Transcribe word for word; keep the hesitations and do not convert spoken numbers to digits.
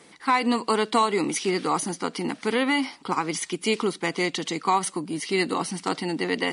Haydnov oratorijum iz hiljadu osamsto prve, klavirski ciklus Petrića Čajkovskog iz hiljadu osamsto devedeset